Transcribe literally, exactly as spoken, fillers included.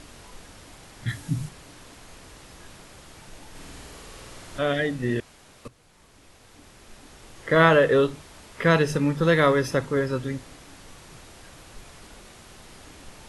Ai, Deus. Cara, eu. Cara, isso é muito legal, essa coisa do